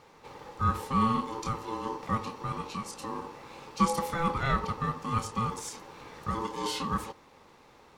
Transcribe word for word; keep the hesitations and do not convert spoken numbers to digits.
Buffet interviewed project managers to testify out about the estates on the issue of